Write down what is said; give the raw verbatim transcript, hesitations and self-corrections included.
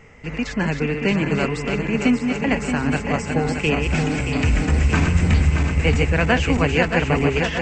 Політичнага бюлетэня «Беларускі тыдзень» Александр Паскоўскі. Вядзе перадачу Валер Карбалевіч.